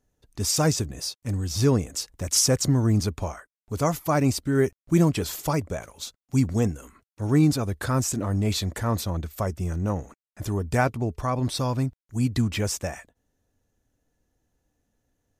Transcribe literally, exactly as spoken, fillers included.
decisiveness, and resilience that sets Marines apart. With our fighting spirit, we don't just fight battles, we win them. Marines are the constant our nation counts on to fight the unknown. And through adaptable problem solving, we do just that.